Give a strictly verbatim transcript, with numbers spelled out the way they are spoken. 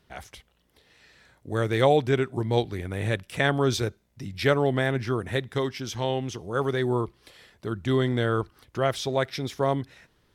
where they all did it remotely, and they had cameras at the general manager and head coaches' homes or wherever they were they're doing their draft selections from.